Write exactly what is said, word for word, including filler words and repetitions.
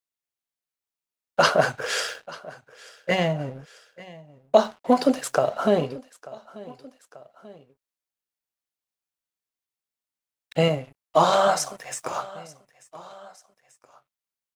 ええ。あ、ほんとですか？はい。ほんとですか？はい。ええ。ああ、そうですか。ああ、そうですか。